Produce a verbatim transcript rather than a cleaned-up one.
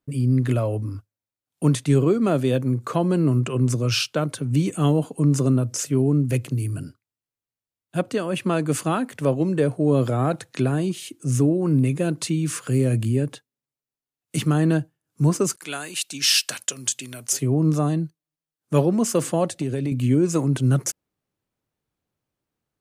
an ihn glauben. Und die Römer werden kommen und unsere Stadt wie auch unsere Nation wegnehmen. Habt ihr euch mal gefragt, warum der Hohe Rat gleich so negativ reagiert? Ich meine, muss es gleich die Stadt und die Nation sein? Warum muss sofort die religiöse und nationale